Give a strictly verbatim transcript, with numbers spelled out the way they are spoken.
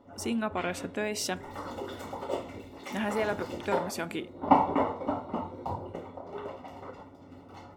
Singaporessa töissä. Ja hän siellä törmäsi jonkin